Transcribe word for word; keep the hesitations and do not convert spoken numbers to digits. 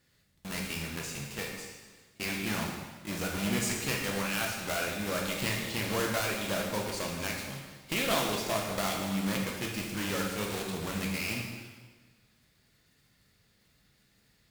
making and missing kicks. He, you know, he was like, when you miss a kick, everyone asks about it. And you're like, you can't, you can't worry about it. You got to focus on the next one. He would always talk about when you make a fifty-three yard field goal to win the game.